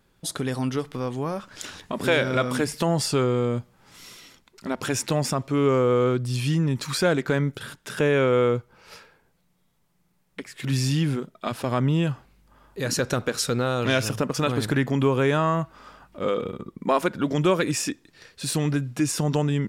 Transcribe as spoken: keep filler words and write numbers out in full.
que les Rangers peuvent avoir. Après, et, euh... la prestance, euh, la prestance un peu euh, divine et tout ça, elle est quand même très euh, exclusive à Faramir. Et à certains personnages. Et à certains personnages, ouais. Parce que les Gondoréens... Euh, bah en fait, le Gondor, il, ce sont des descendants des,